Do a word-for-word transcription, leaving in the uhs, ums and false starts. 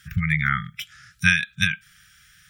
pointing out that that